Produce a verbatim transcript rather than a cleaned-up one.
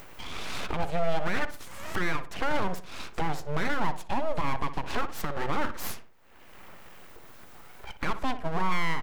If you laugh five times, there's knowledge in there that can help someone else. I think we're